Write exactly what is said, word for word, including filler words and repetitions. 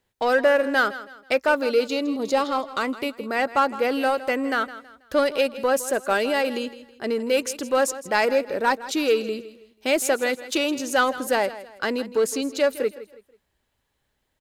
order ना एका विलेजीन म्हज्या हांव आंटीक मेळपाक गेल्लो तेन्ना थंय एक बस सकाळीं आयली आनी नेक्स्ट बस डायरेक्ट रातची येयली हें सगळें चेंज जावंक जाय आनी बसींचे फ्री